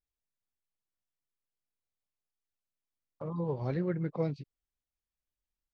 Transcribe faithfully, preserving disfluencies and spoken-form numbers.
ओह, Hollywood में कौन सी?